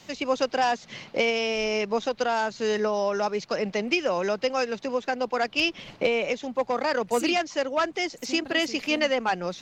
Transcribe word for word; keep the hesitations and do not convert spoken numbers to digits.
No sé si vosotras eh, vosotras lo, lo habéis entendido. Lo tengo, lo estoy buscando por aquí. Eh, es un poco raro. Podrían sí. ser guantes, siempre, siempre es higiene de manos.